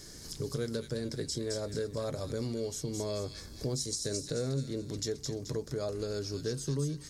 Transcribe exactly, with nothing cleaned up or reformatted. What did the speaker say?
lucrările pe întreținerea de vară. Avem o sumă consistentă din bugetul propriu al județului